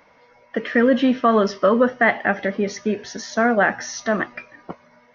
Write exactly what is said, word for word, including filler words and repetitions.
The trilogy follows Boba Fett after he escapes the Sarlacc's stomach.